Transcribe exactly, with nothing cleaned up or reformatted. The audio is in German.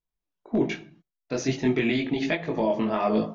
Gut, dass ich den Beleg nicht weggeworfen habe.